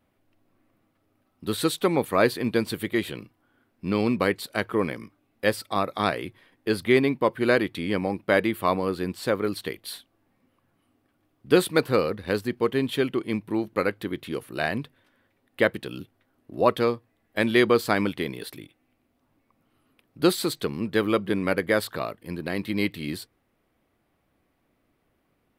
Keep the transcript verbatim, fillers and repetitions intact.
The system of rice intensification, known by its acronym S R I, is gaining popularity among paddy farmers in several states. This method has the potential to improve productivity of land, capital, water, and labor simultaneously. This system, developed in Madagascar in the nineteen eighties,